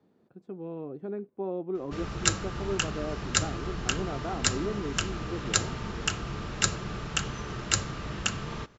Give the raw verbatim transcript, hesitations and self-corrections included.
그렇죠. 뭐 현행법을 어겼으니까 처벌받아야 된다. 이건 당연하다. 뭐 이런 얘기인 거죠.